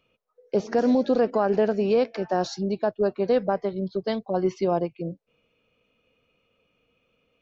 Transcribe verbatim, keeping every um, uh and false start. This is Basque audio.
Ezker-muturreko alderdiek eta sindikatuek ere bat egin zuten koalizioarekin.